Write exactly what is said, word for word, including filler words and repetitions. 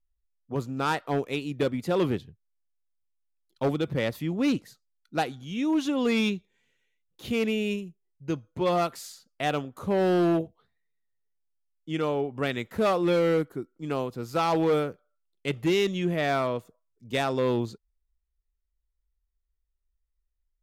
was not on A E W television over the past few weeks. Like, usually Kenny, the Bucks, Adam Cole, you know, Brandon Cutler, you know, Tozawa, and then you have Gallows